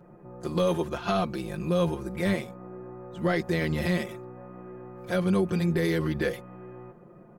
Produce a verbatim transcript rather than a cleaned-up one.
The love of the hobby and love of the game is right there in your hand. Have an opening day every day.